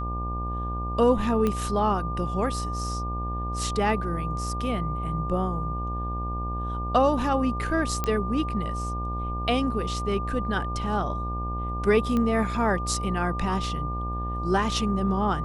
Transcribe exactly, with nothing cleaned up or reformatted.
Oh, how we flogged the horses, staggering skin and bone. Oh, how we cursed their weakness, anguish they could not tell, breaking their hearts in our passion, lashing them on